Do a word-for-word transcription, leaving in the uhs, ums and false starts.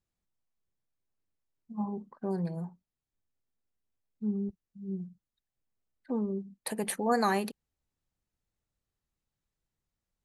어, 그러네요. 음, 음. 좀 되게 좋은 아이디.